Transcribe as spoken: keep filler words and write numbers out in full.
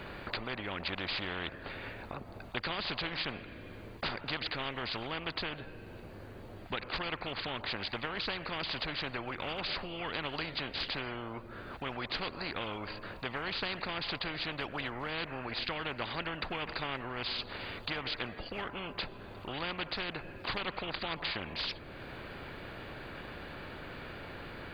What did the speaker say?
Committee on Judiciary. Uh, the Constitution gives Congress limited but critical functions. The very same Constitution that we all swore in allegiance to when we took the oath, the very same Constitution that we read when we started the one hundred twelfth Congress, gives important, limited, critical functions